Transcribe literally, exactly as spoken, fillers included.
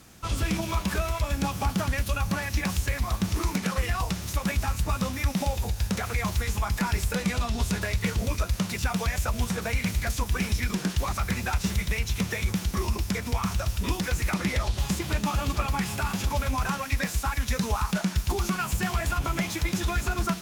Em uma cama, no apartamento na praia de Iracema. Bruno e Gabriel estão deitados pra dormir um pouco. Gabriel fez uma cara estranhando a música, daí pergunta que diabo é essa música, daí ele fica surpreendido com as habilidades de vidente que tem. Bruno, Eduarda, Lucas e Gabriel se preparando para mais tarde comemorar o aniversário de Eduarda, cujo nasceu exatamente vinte e dois anos atrás.